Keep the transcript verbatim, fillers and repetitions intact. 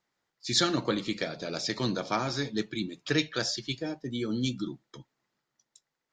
Si sono qualificate alla seconda fase le prime tre classificate di ogni gruppo.